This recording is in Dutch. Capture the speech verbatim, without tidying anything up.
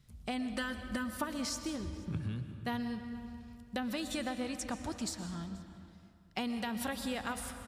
En dat, dan val je stil. Mm-hmm. Dan, dan weet je dat er iets kapot is gegaan. En dan vraag je je af,